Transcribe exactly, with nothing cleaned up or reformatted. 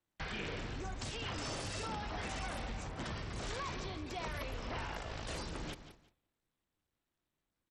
Your team destroyed the turret! Legendary!